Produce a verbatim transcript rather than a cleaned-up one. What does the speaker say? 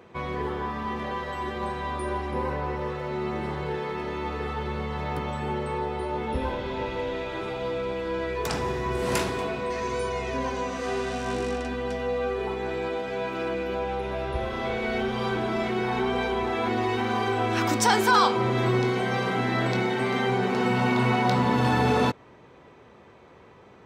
구천석!